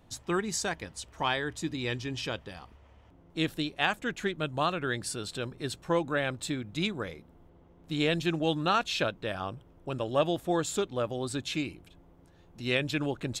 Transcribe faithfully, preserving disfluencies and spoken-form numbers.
thirty seconds prior to the engine shutdown. If the after-treatment monitoring system is programmed to derate, the engine will not shut down when the level four soot level is achieved. The engine will continue